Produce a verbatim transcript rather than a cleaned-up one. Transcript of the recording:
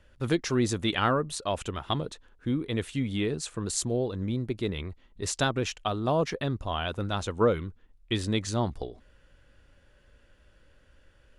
The victories of the Arabs after Muhammad, who in a few years from a small and mean beginning established a larger empire than that of Rome, is an example.